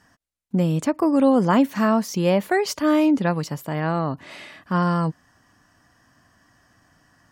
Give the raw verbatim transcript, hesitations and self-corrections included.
네, 첫 곡으로 Lifehouse의 First Time 들어보셨어요. 아,